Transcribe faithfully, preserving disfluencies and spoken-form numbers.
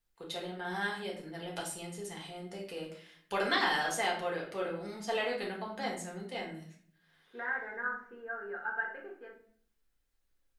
escucharle más y a tenerle paciencia a esa gente que por nada, o sea, por, por un salario que no compensa, ¿me entiendes? Claro, no, sí, obvio. Aparte que siento